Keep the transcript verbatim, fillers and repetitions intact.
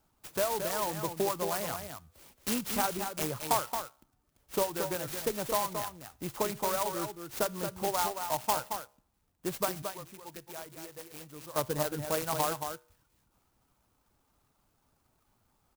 fell down before the Lamb, each having a harp. So they're going to sing a song now. These twenty-four elders suddenly pull out a harp. This might be where people get the idea that angels are up in heaven playing a harp.